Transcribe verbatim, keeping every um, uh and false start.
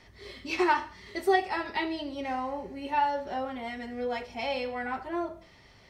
Yeah, it's like, um, I mean, you know, we have O and M and we're like, hey, we're not gonna,